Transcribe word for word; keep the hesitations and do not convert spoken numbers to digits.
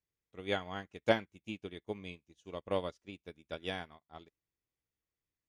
Troviamo anche tanti titoli e commenti sulla prova scritta di italiano alle